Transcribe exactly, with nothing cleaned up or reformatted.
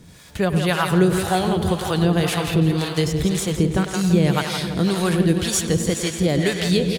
Fleur Gérard Lefranc, l'entrepreneur et champion du monde des sprints, s'est éteint hier. Un nouveau jeu de piste cet été à Le Biais.